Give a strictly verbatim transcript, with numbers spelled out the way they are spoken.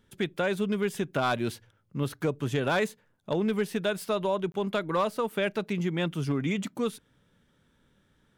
hospitais universitários. Nos Campos Gerais, a Universidade Estadual de Ponta Grossa oferta atendimentos jurídicos